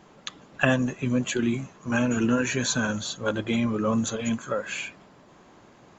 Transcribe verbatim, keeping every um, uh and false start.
And, eventually, man will nourish his hands, where the game will once again flourish.